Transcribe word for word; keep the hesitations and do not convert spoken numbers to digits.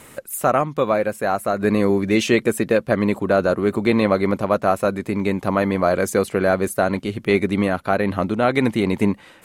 සරම්ප වෛරසය ආසාදනය වූ විදේශයක සිට පැමිණි කුඩා දරුවෙකුගෙන් ඒ වගේම තවත් ආසාදිතින්ගෙන් තමයි මේ වෛරසය ඕස්ට්‍රේලියාවේ ස්ථාන කිහිපයකදී මේ ආකාරයෙන් හඳුනාගෙන තියෙන. ඉතින්